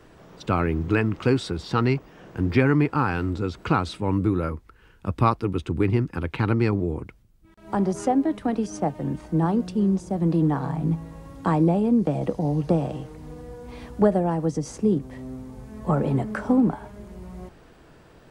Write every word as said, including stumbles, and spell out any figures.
starring Glenn Close as Sonny and Jeremy Irons as Klaus von Bülow, a part that was to win him an Academy Award. On December twenty-seventh, nineteen seventy-nine, I lay in bed all day, whether I was asleep or in a coma.